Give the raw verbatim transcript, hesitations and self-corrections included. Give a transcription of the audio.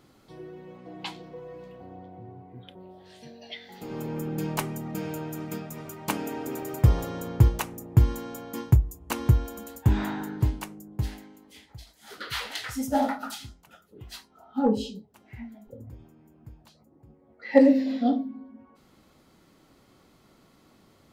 Sister, how is she? Huh?